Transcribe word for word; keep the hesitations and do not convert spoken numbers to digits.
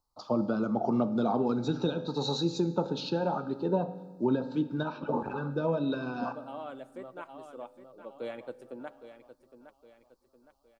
اطفال بقى لما كنا بنلعبه. نزلت لعبت تصاصيص انت في الشارع قبل كده ولفيت نحل والكلام ده ولا؟ اه لفيت نحل صراحه، يعني كنت في النحل يعني كنت في النحل يعني كنت في النحل يعني